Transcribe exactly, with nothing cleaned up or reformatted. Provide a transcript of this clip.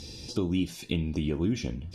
belief in the illusion.